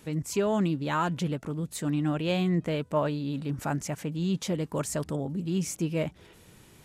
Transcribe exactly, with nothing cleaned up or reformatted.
Invenzioni, viaggi, le produzioni in Oriente, poi l'infanzia felice, le corse automobilistiche.